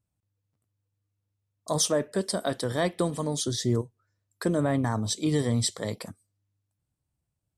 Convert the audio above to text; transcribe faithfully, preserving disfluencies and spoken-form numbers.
Als wij putten uit de rijkdom van onze ziel, kunnen wij namens iedereen spreken.